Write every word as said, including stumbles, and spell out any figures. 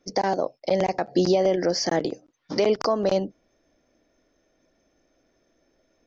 Sepultado en la Capilla del Rosario del convento de San Lorenzo.